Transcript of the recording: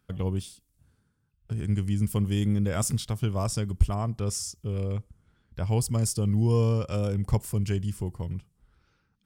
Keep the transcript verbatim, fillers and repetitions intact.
glaube ich, hingewiesen von wegen, in der ersten Staffel war es ja geplant, dass äh, der Hausmeister nur äh, im Kopf von J D vorkommt.